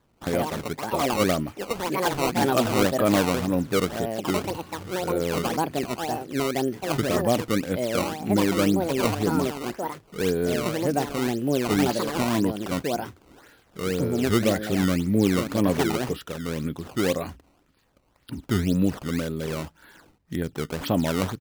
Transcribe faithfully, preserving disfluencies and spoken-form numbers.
ajan pitää elämä. Ja kanavahan on perustettu sitä varten, että meidän ohjelmat hyväksynnän muille kanaville suoraan. Hyväksynnän muille kanaville, koska ne on niinku suoraan puhu muslimeille ja, ja tuota, samalla